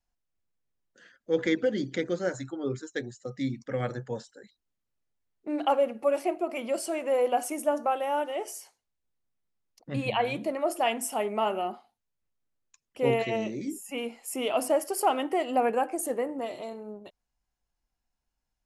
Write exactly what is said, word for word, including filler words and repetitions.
Ok, pero ¿y qué cosas así como dulces te gusta a ti probar de postre? Mm, A ver, por ejemplo, que yo soy de las Islas Baleares y ahí Ujú. tenemos la ensaimada. Ok, Que sí, sí, o sea, esto solamente, la verdad que se vende en,